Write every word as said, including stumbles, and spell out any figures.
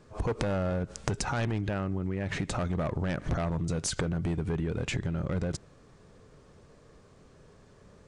put the the timing down when we actually talk about ramp problems. That's going to be the video that you're going to, or that's